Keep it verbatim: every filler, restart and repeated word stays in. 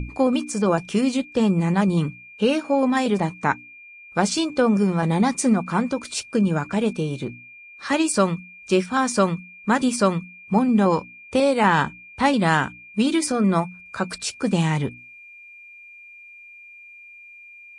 口密度は きゅうじゅってんななにん、平方マイルだった。ワシントン郡はななつの監督地区に分かれている。ハリソン、ジェファーソン、マディソン、モンロー、テイラー、タイラー、ウィルソンの各地区である。